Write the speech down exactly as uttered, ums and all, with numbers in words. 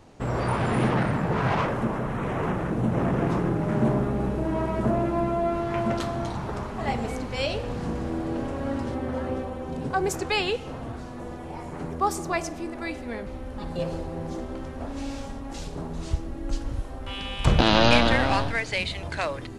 Hello, Mister B. Oh, Mister B? The boss is waiting for you in the briefing room. Thank you. Enter authorization code.